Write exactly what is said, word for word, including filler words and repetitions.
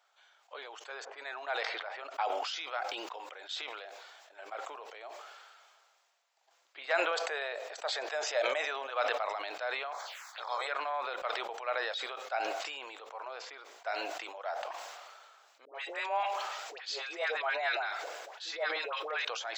Oye, ustedes tienen una legislación abusiva, incomprensible en el marco europeo. Pillando este, esta sentencia en medio de un debate parlamentario, el gobierno del Partido Popular haya sido tan tímido, por no decir tan timorato. Me temo que si el día de mañana sigue habiendo pleitos